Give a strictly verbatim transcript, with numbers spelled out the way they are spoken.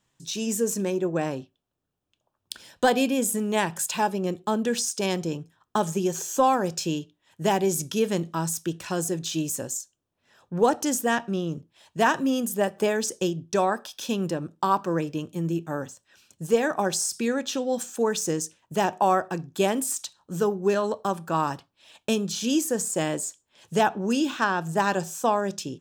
Jesus made a way. But it is next having an understanding of the authority that is given us because of Jesus. What does that mean? That means that there's a dark kingdom operating in the earth. There are spiritual forces that are against the will of God. And Jesus says that we have that authority